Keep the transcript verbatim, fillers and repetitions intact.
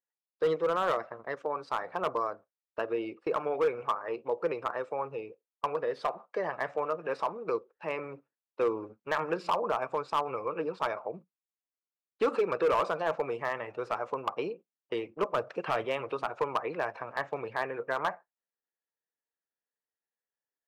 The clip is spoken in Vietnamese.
Tuy nhiên tôi đã nói rồi, thằng iPhone xài khá là bền. Tại vì khi ông mua cái điện thoại, một cái điện thoại iPhone thì ông có thể sống, cái thằng iPhone nó có thể sống được thêm từ năm đến sáu đời iPhone sau nữa, nó vẫn xài ổn. Trước khi mà tôi đổi sang cái iPhone mười hai này, tôi xài iPhone bảy, thì lúc mà cái thời gian mà tôi xài iPhone bảy là thằng iPhone mười hai nên được ra mắt.